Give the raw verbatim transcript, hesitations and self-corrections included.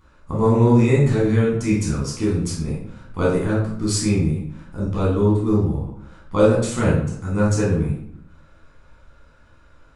Among all the incoherent details given to me by the Abbe Busini and by Lord Wilmore, by that friend and that enemy,